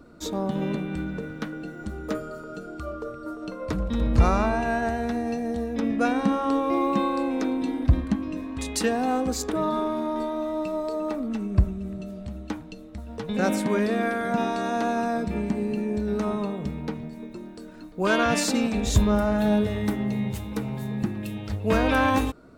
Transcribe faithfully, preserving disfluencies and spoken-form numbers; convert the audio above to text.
I'm bound to tell a story. That's where I belong. When I see you smiling, when I